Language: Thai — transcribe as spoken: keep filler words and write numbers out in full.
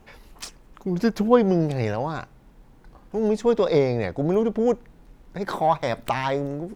กูจะช่วยมึงไงแล้วอ่ะมึงไม่ช่วยตัวเองเนี่ยกูไม่รู้จะพูดให้คอแหบตายมึง